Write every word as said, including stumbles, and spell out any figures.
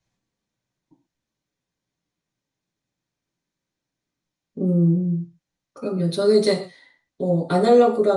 음. 그럼요. 저는 이제 뭐 아날로그랑